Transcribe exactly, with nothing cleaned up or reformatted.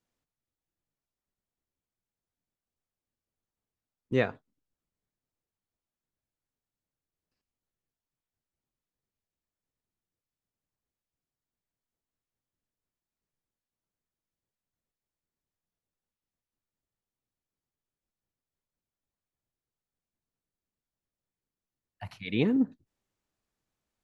Yeah. Acadian?